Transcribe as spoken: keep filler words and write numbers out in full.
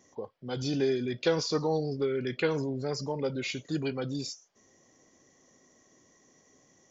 quoi. Il m'a dit les, les quinze secondes, de- les quinze ou vingt secondes là, de chute libre, il m'a dit